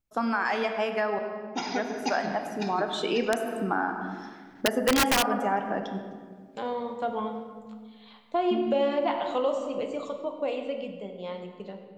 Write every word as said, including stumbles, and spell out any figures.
بصنع اي حاجه وجرافيكس بقى لنفسي وما اعرفش ايه، بس ما بس الدنيا صعبه انت عارفه اكيد. اه طبعا. طيب آه، لا خلاص، يبقى دي خطوة كويسة جدا يعني كده.